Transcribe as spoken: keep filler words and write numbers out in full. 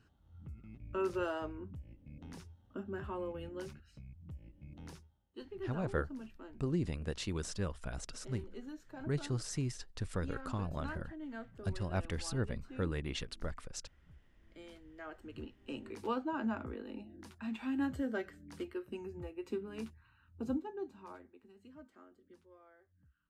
of um of my Halloween looks. However, so much fun. Believing that she was still fast asleep, kind of Rachel fun? ceased to further yeah, call on her until after serving her ladyship's breakfast. And now it's making me angry. Well, it's not, not really. I try not to like think of things negatively, but sometimes it's hard because I see how talented people are,